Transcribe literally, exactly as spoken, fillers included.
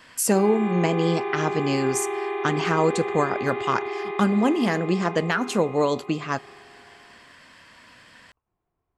So many avenues on how to pour out your pot. On one hand, we have the natural world. We have